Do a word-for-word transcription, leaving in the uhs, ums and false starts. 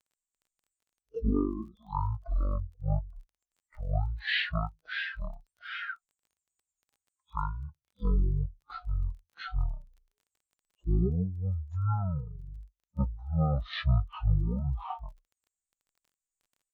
Overview of your situation.